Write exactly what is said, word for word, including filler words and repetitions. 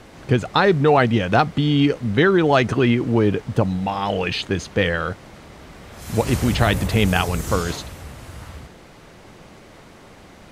Because I have no idea. That bee very likely would demolish this bear if we tried to tame that one first.